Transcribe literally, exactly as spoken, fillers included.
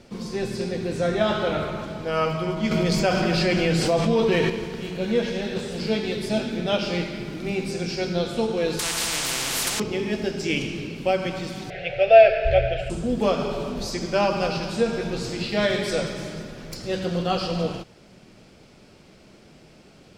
В следственных изоляторах, в других местах лишения свободы. И, конечно, это служение церкви нашей имеет совершенно особое значение. Сегодня этот день памяти святого Николая как-то сугубо всегда в нашей церкви посвящается этому нашему